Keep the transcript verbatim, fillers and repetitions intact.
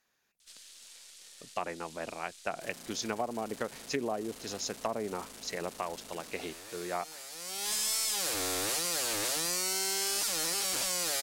tarinan verran, että, että kyllä siinä varmaan niin kuin, sillä lailla justiinsa se tarina siellä taustalla kehittyy ja